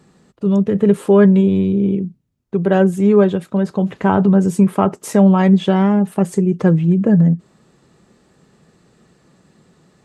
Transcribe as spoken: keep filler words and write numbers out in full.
Tu não tem telefone do Brasil, aí já fica mais complicado, mas assim, o fato de ser online já facilita a vida, né?